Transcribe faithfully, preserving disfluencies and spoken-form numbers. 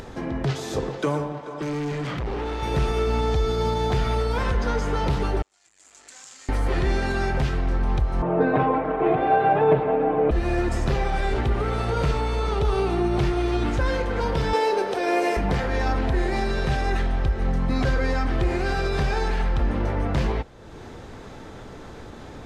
So don't leave.